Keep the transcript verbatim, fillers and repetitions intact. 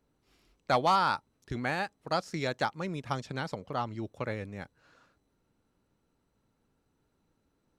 แต่ว่าถึงแม้รัสเซียจะไม่มีทางชนะสงครามยูเครนเนี่ย